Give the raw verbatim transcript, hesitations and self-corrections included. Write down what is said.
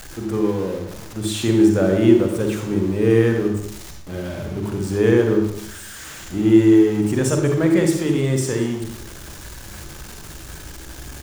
do, dos times daí, do Atlético Mineiro, é, do Cruzeiro. E queria saber como é que é a experiência aí